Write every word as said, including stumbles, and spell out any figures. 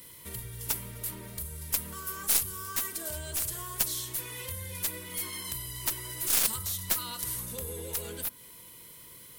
touch, touch our chord.